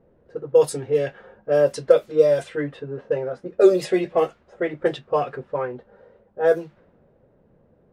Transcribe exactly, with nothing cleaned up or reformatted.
to the bottom here uh, to duct the air through to the thing. That's the only three D part, three D printed part I could find. Um,